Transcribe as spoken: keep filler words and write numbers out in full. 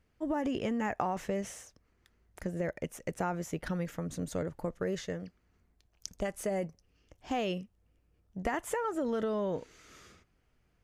nobody in that office, because there it's it's obviously coming from some sort of corporation, that said, hey, that sounds a little